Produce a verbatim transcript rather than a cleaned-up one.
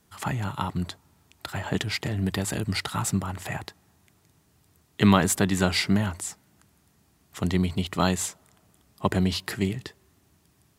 Feierabend drei Haltestellen mit derselben Straßenbahn fährt. Immer ist da dieser Schmerz, von dem ich nicht weiß, ob er mich quält